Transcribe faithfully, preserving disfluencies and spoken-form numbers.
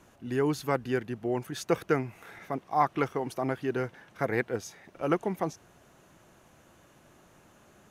leeu's wat deur die Born Free Stichting van aaklige omstandighede gered is. Hulle kom van